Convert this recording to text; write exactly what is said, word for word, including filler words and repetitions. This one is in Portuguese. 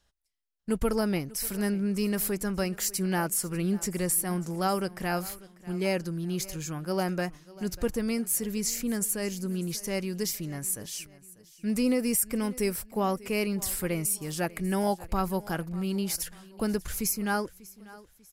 No Parlamento, Fernando Medina foi também questionado sobre a integração de Laura Cravo, mulher do ministro João Galamba, no Departamento de Serviços Financeiros do Ministério das Finanças. Medina disse que não teve qualquer interferência, já que não ocupava o cargo de ministro quando a profissional